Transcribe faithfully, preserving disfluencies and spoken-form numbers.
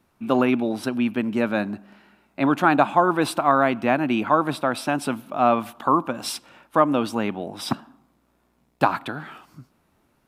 the labels that we've been given, and we're trying to harvest our identity, harvest our sense of, of purpose from those labels. Doctor,